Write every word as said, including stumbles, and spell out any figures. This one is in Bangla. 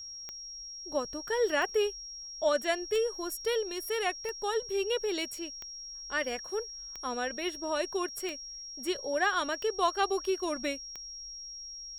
গতকাল রাতে অজান্তেই হোস্টেল মেসের একটা কল ভেঙে ফেলেছি, আর এখন আমার বেশ ভয় করছে যে ওরা আমাকে বকাবকি করবে।